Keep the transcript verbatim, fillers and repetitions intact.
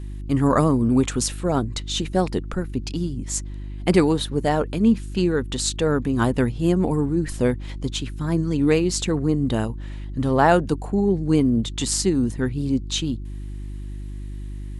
In her own, which was front, she felt at perfect ease, and it was without any fear of disturbing either him or Reuther that she finally raised her window and allowed the cool wind to soothe her heated cheek.